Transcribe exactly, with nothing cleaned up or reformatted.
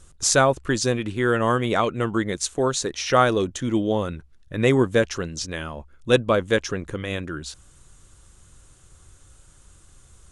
The South presented here an army outnumbering its force at Shiloh two to one, and they were veterans now, led by veteran commanders.